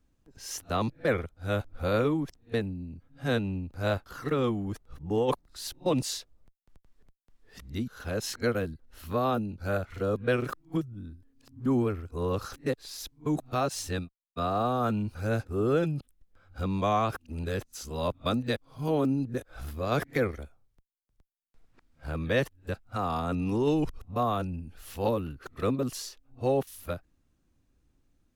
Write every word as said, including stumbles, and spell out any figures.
Stamper houten en groot boxpons. Die geskerel van rubberkoel door lichte spookasem aan hun maakt net slapende hond wakker. Met de aanloopbaan vol krummels hoffen.